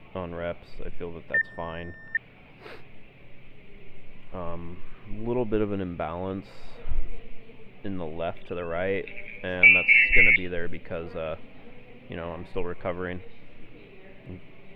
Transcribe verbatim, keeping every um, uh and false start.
on reps. I feel that that's fine. Um, a little bit of an imbalance in the left to the right, and that's going to be there because, uh, you know, I'm still recovering.